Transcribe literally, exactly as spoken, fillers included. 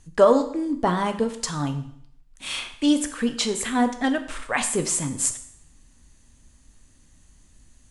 Golden Bag of Time. These creatures had an oppressive sense